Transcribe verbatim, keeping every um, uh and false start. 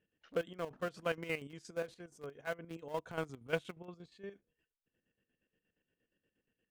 But you know, a person like me ain't used to that shit. So having to eat all kinds of vegetables and shit,